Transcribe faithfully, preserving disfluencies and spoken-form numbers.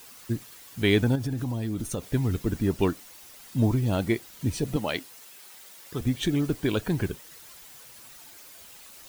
വേദനാജനകമായ ഒരു സത്യം വെളിപ്പെടുത്തിയപ്പോൾ മുറിയാകെ നിശബ്ദമായി. പ്രതീക്ഷകളുടെ തിളക്കം കെടും.